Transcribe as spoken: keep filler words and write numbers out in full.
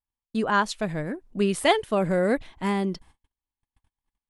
You asked for her, we sent for her, and